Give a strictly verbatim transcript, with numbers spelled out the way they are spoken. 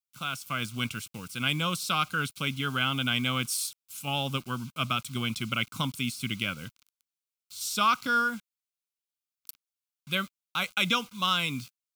classify as winter sports. And I know soccer is played year-round, and I know it's fall that we're about to go into, but I clump these two together. Soccer, there, I, I don't mind